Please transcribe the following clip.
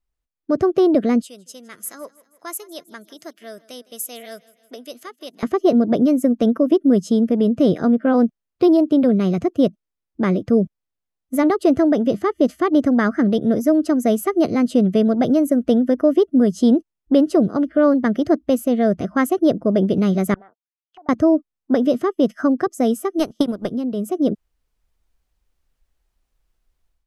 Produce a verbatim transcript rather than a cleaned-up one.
Một thông tin được lan truyền trên mạng xã hội, qua xét nghiệm bằng kỹ thuật rờ tê pê xê rờ, Bệnh viện Pháp Việt đã phát hiện một bệnh nhân dương tính covid mười chín với biến thể Omicron. Tuy nhiên tin đồn này là thất thiệt. Bà Lệ Thu, Giám đốc truyền thông Bệnh viện Pháp Việt phát đi thông báo khẳng định nội dung trong giấy xác nhận lan truyền về một bệnh nhân dương tính với covid mười chín, biến chủng Omicron bằng kỹ thuật pê xê rờ tại khoa xét nghiệm của bệnh viện này là giả. Theo bà Thu, Bệnh viện Pháp Việt không cấp giấy xác nhận khi một bệnh nhân đến xét nghiệm.